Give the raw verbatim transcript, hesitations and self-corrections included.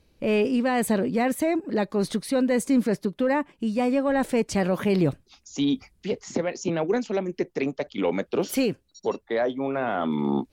eh, iba a desarrollarse la construcción de esta infraestructura y ya llegó la fecha, Rogelio. Sí, fíjate, se, se inauguran solamente treinta kilómetros. Sí. Porque hay una,